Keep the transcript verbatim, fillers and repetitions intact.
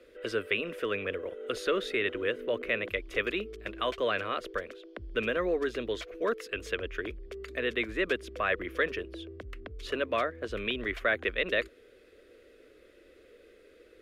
is a vein-filling mineral associated with volcanic activity and alkaline hot springs. The mineral resembles quartz in symmetry, and it exhibits birefringence. Cinnabar has a mean refractive index